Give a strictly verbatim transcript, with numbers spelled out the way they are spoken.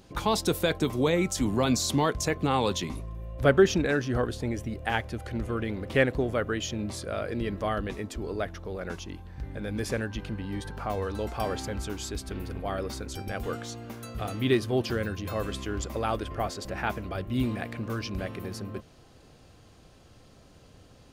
cost-effective way to run smart technology. Vibration energy harvesting is the act of converting mechanical vibrations uh, in the environment into electrical energy. And then this energy can be used to power low-power sensor systems and wireless sensor networks. Uh, Miday's Vulture energy harvesters allow this process to happen by being that conversion mechanism.